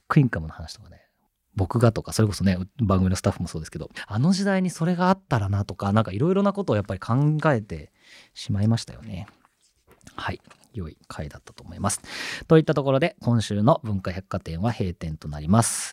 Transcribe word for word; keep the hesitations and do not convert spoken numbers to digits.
クインカムの話とかね、僕がとか、それこそね、番組のスタッフもそうですけど、あの時代にそれがあったらなとか、なんかいろいろなことをやっぱり考えてしまいましたよね。はい。良い回だったと思います。といったところで、今週の文化百貨店は閉店となります。